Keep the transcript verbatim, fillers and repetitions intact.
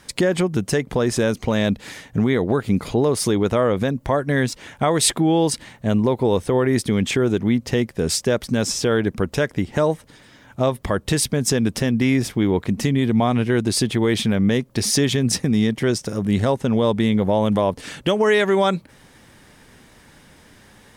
scheduled to take place as planned, and we are working closely with our event partners, our schools, and local authorities to ensure that we take the steps necessary to protect the health of participants and attendees. We will continue to monitor the situation and make decisions in the interest of the health and well-being of all involved. Don't worry, everyone.